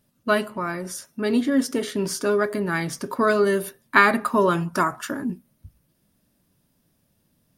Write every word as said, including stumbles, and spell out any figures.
Likewise, many jurisdictions still recognize the correlative ad coelum doctrine.